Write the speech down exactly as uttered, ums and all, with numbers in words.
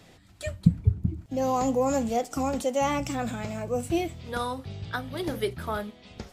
No, I'm going to VidCon today. I can't hang out with you. No, I'm going to VidCon.